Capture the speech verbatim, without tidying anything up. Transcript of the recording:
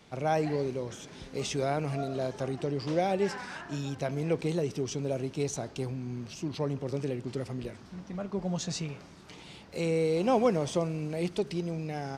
Arraigo de los eh, ciudadanos en los territorios rurales y también lo que es la distribución de la riqueza, que es un, un rol importante de la agricultura familiar. ¿En este marco cómo se sigue? Eh, no, bueno, son, esto tiene una...